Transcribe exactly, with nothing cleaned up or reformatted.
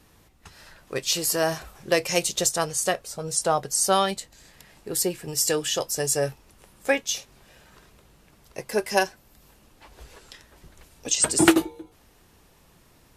which is uh, located just down the steps on the starboard side. You'll see from the still shots there's a fridge, a cooker, which is just